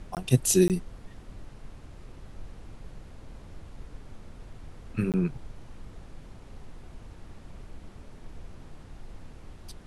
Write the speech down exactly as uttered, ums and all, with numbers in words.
많겠지. 음.